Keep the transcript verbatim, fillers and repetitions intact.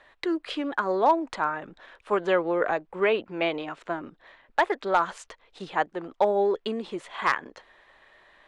took him a long time, for there were a great many of them, but at last he had them all in his hand.